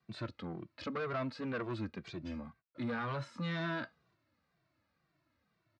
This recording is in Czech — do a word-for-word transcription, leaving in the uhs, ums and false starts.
koncertů, třeba i v rámci nervozity před nima? Já vlastně